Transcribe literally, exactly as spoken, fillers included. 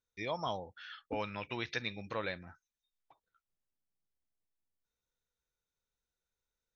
idioma o, o no tuviste ningún problema?